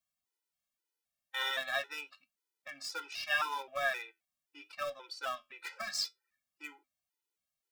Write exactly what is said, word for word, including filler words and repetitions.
And I think in some shallow way, he killed himself because he